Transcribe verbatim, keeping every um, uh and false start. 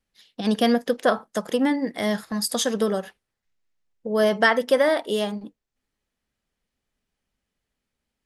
يعني كان مكتوب تق- تقريبا آه، خمستاشر دولار. وبعد كده يعني